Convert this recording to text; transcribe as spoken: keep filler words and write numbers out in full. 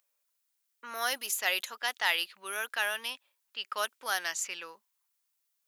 মই বিচাৰি থকা তাৰিখবোৰৰ কাৰণে টিকট পোৱা নাছিলোঁ।